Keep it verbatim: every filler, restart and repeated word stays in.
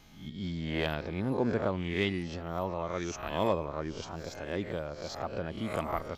i tenint en compte que el nivell general de la ràdio espanyola, de la ràdio que es fa en castellà i que, que es capten aquí, que en part